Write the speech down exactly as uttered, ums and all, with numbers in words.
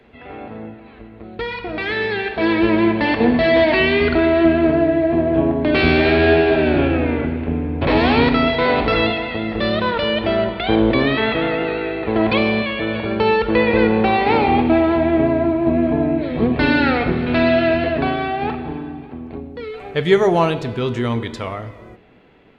Have you ever wanted to build your own guitar?